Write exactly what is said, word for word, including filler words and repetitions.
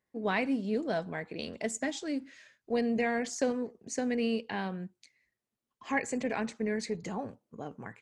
Why do you love marketing, especially when there are so, so many um, heart-centered entrepreneurs who don't love marketing?